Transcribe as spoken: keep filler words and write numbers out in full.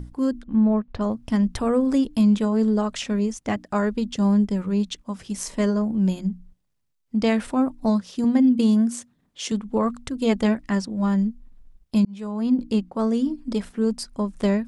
good mortal can thoroughly enjoy luxuries that are beyond the reach of his fellow men. Therefore, all human beings should work together as one, enjoying equally the fruits of their